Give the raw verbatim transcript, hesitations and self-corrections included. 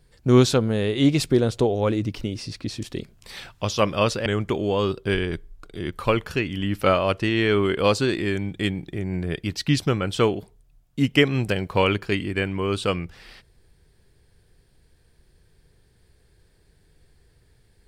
Noget, som øh, ikke spiller en stor rolle i det kinesiske system. Og som også er nævnt ordet øh, øh, koldkrig lige før, og det er jo også en, en, en, et skisme, man så igennem den kolde krig i den måde, som